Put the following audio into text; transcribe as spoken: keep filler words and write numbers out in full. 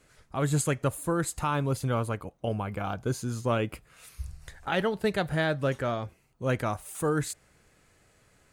I was just like, the first time listening to it, I was like, oh my God, this is like, I don't think I've had like a, like a first